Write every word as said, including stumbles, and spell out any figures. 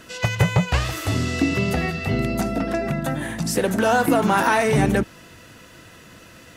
See the blood from my eye and the